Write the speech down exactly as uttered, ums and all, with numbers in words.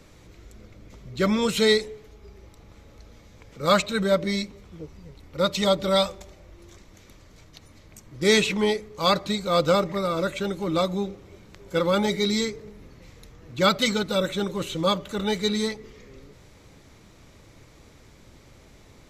जम्मू से राष्ट्रव्यापी रथ यात्रा देश में आर्थिक आधार पर आरक्षण को लागू करवाने के लिए, जातिगत आरक्षण को समाप्त करने के लिए